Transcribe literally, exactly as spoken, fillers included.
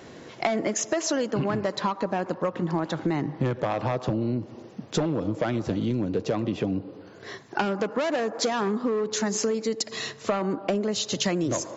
And especially the one that talk about the broken heart of man. 因为把它从中文翻译成英文的江弟兄。Uh, the brother Jiang who translated from English to Chinese. No,